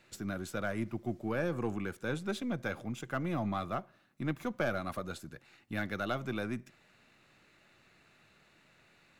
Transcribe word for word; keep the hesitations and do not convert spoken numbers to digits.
στην αριστερά ή του Κουκουέ ευρωβουλευτές δεν συμμετέχουν σε καμία ομάδα. Είναι πιο πέρα, να φανταστείτε. Για να καταλάβετε δηλαδή